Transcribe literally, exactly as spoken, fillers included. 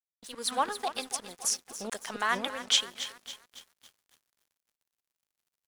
He was one of the intimates of the commander-in-chief.